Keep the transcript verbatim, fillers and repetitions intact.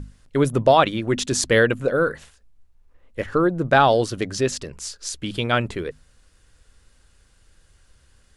It was the body which despaired of the earth. It heard the bowels of existence speaking unto it.